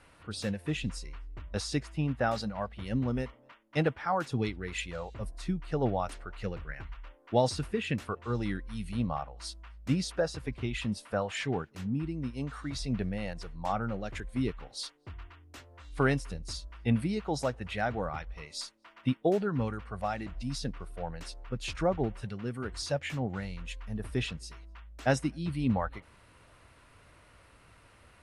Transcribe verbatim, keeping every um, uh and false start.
percent efficiency, a sixteen thousand R P M limit, and a power-to-weight ratio of two kilowatts per kilogram. While sufficient for earlier E V models, these specifications fell short in meeting the increasing demands of modern electric vehicles. For instance, in vehicles like the Jaguar I-Pace, the older motor provided decent performance but struggled to deliver exceptional range and efficiency. As the E V market